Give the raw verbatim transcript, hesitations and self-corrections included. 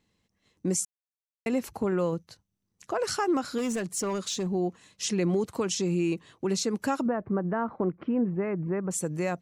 אלף קולות. כל אחד מכריז על צורך שהוא שלמות כלשהי, ולשם כך בהתמדה חונקים זה את זה בשדה